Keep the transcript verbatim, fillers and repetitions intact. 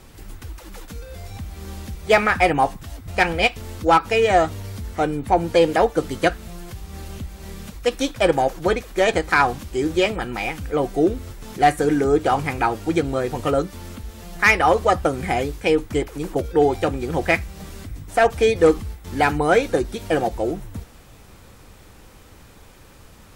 Yamaha R một căng nét qua cái uh, hình phong tem đấu cực kỳ chất. Cái chiếc R một với thiết kế thể thao kiểu dáng mạnh mẽ, lôi cuốn là sự lựa chọn hàng đầu của dân mê phân khối lớn, thay đổi qua từng hệ theo kịp những cuộc đua trong những hộp khác sau khi được làm mới từ chiếc R một cũ.